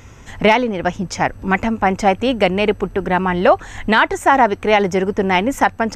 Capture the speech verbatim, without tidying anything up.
Rally నిర్వహించారు. మఠం పంచాయతీ గన్నేరుపుట్టు గ్రామాల్లో నాటుసారా విక్రయాలు జరుగుతున్నాయని సర్పంచ్